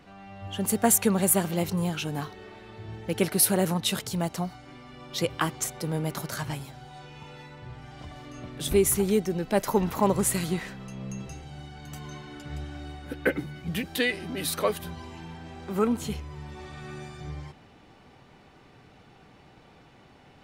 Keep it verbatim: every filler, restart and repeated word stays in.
Je ne sais pas ce que me réserve l'avenir, Jonah. Mais quelle que soit l'aventure qui m'attend, j'ai hâte de me mettre au travail. Je vais essayer de ne pas trop me prendre au sérieux. Du thé, Miss Croft? Volontiers.